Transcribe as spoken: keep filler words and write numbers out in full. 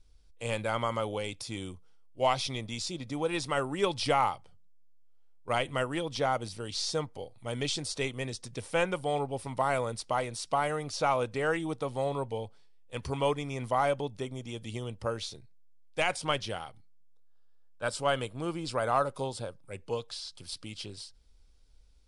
and I'm on my way to Washington, D C to do what is my real job, right? My real job is very simple. My mission statement is to defend the vulnerable from violence by inspiring solidarity with the vulnerable and promoting the inviolable dignity of the human person. That's my job. That's why I make movies, write articles, have, write books, give speeches.